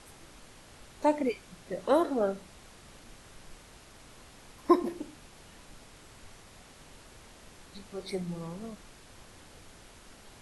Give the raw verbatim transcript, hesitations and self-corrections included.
Tá acredita? Aham. De continuar.